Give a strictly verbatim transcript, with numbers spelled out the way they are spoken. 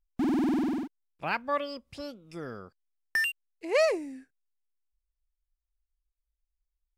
Rubbery pig. Ooh.